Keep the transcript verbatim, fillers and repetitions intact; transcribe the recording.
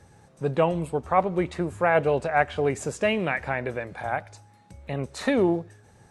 The domes were probably too fragile to actually sustain that kind of impact, and two,